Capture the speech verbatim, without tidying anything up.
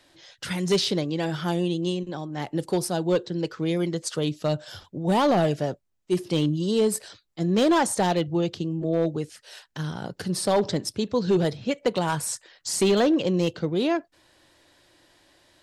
transitioning, you know, honing in on that. And of course, I worked in the career industry for well over fifteen years. And then I started working more with uh, consultants, people who had hit the glass ceiling in their career